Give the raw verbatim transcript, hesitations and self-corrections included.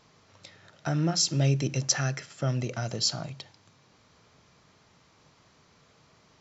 I must make the attack from the other side.